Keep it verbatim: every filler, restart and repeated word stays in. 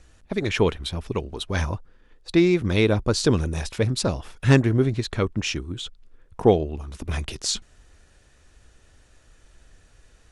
Having assured himself that all was well, Steve made up a similar nest for himself, and, removing his coat and shoes, crawled under the blankets.